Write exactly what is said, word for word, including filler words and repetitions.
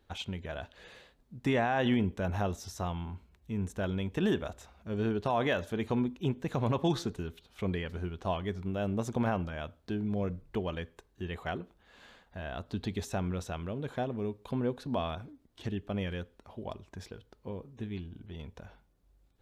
snyggare. Det är ju inte en hälsosam inställning till livet överhuvudtaget, för det kommer inte komma något positivt från det överhuvudtaget, utan det enda som kommer hända är att du mår dåligt i dig själv, att du tycker sämre och sämre om dig själv, och då kommer det också bara krypa ner i ett hål till slut, och det vill vi inte.